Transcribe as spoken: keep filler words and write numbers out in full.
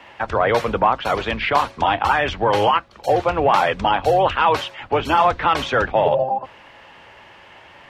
After I opened the box, I was in shock. My eyes were locked open wide. My whole house was now a concert hall.